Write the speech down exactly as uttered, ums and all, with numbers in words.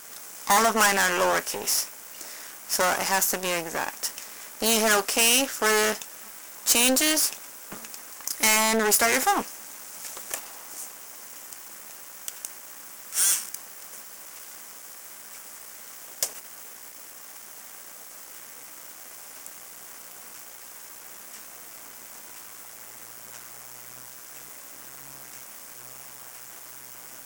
All of mine are lowercase, so it has to be exact. Then you hit OK for the changes and restart your phone.